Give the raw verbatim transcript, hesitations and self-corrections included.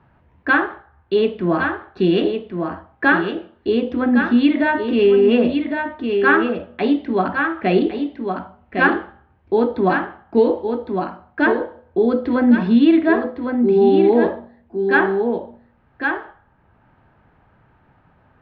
ಕ ಏತ್ವ ಕೆ ಏತ್ವ ಕ ಏತ್ವ ದೀರ್ಘ ಕೆ ದೀರ್ಘ ಕೆ ಐತ್ವ ಕೈ ಐತ್ವ ಕ ಓತ್ವ ಕೋ ಓತ್ವ ಕ ಓತ್ವ ದೀರ್ಘ ಓತ್ವ ದೀರ್ಘ ಕ ಕ